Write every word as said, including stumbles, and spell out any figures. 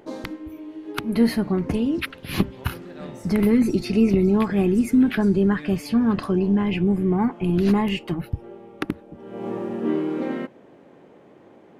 De ce côté, Deleuze utilise le néoréalisme comme démarcation entre l'image-mouvement et l'image-temps.